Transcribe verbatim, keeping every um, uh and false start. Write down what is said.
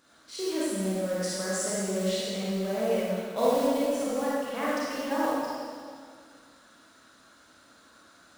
She has never expressed any wish in any way, and only thinks of what can't be helped.